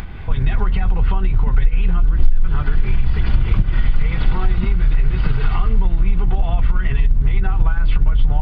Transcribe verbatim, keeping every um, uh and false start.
Network Capital Funding Corp at eight hundred, seven hundred, eighty sixty-eight. Hey, it's Brian Neiman, and this is an unbelievable offer, and it may not last for much longer.